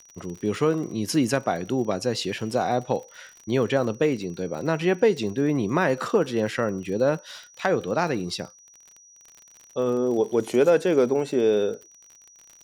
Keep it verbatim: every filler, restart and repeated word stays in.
比如说你自己在百度吧，在携程，在 Apple， 你有这样的背景，对吧？那这些背景对于你卖课这件事儿，你觉得它有多大的影响？呃，我我觉得这个东西